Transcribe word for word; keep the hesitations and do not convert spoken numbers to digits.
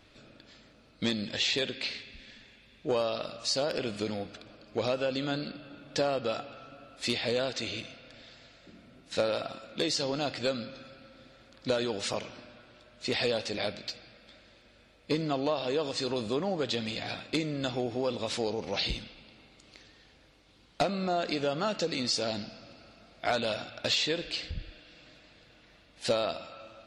من الشرك وسائر الذنوب، وهذا لمن تاب في حياته، فليس هناك ذنب لا يغفر في حياة العبد. إن الله يغفر الذنوب جميعا إنه هو الغفور الرحيم. أما إذا مات الإنسان على الشرك ف